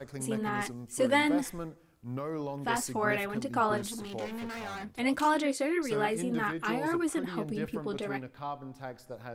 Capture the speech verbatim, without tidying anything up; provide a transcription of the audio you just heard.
seen that. So then, fast forward, I went to college majoring in I R. And in college, I started realizing that I R wasn't helping people directly.